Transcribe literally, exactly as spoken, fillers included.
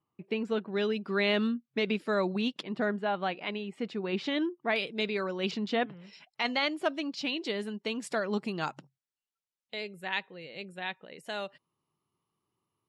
things look really grim, maybe for a week in terms of like any situation, right? Maybe a relationship. Mm-hmm. And then something changes and things start looking up. Exactly. Exactly. So